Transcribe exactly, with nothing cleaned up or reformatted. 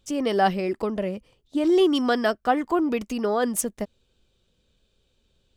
ಸತ್ಯನೆಲ್ಲ ಹೇಳ್ಕೊಂಡ್ರೆ ಎಲ್ಲಿ ನಿಮ್ಮನ್ನ ಕಳ್ಕೊಂಡ್ಬಿಡ್ತೀನೋ ಅನ್ಸತ್ತೆ.